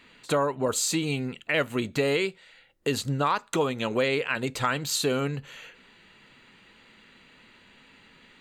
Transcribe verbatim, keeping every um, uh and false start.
we're seeing every day is not going away anytime soon.